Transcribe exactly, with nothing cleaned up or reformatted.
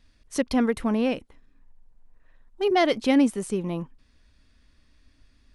September twenty-eighth. We met at Jenny's this evening.